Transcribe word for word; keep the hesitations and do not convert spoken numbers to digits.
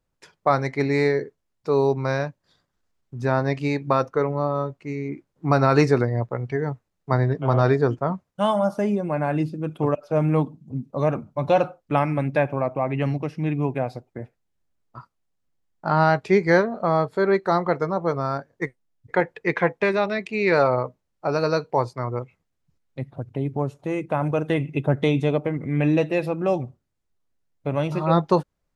पाने के लिए तो मैं जाने की बात करूंगा कि मनाली चलेंगे अपन, ठीक है। मनाली मनाली मनाली। चलता है। हाँ वहाँ सही है, मनाली से फिर थोड़ा सा हम लोग, अगर अगर प्लान बनता है थोड़ा, तो आगे जम्मू कश्मीर भी होके आ सकते हैं। हाँ ठीक है। आ, फिर एक काम करते हैं ना अपन, आ, इक- इकट्ठ इकट्ठे जाना है कि अलग अलग पहुंचना है उधर। इकट्ठे ही पहुंचते, काम करते इकट्ठे एक जगह पे मिल लेते हैं सब लोग, फिर वहीं से हाँ चल। तो